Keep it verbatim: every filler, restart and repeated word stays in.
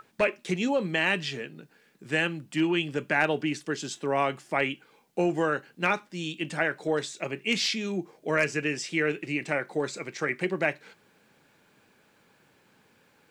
But can you imagine them doing the Battle Beast versus Throg fight over not the entire course of an issue, or as it is here, the entire course of a trade paperback,